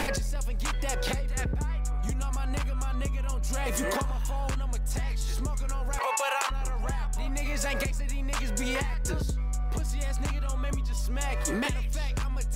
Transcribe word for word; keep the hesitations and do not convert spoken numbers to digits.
Get yourself and get that paper. You know my nigga, my nigga don't drag. If you call my phone, I'ma text you. Smoking on rapper, but I'm not a rap. These niggas ain't gangsta, these niggas be actors. Pussy ass nigga don't make me just smack you. Matter of fact,